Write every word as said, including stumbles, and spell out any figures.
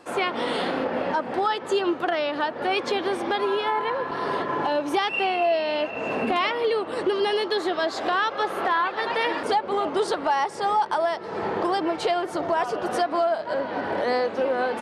А потім пригати через бар'єри, взяти кеглю, ну вона не дуже важка, поставити. Це було дуже весело, але коли ми вчилися в класі, то це було